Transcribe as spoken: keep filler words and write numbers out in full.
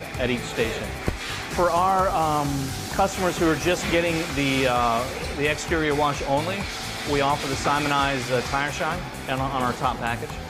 at each station. For our um, customers who are just getting the, uh, the exterior wash only, we offer the Simonized uh, tire shine on, on our top package.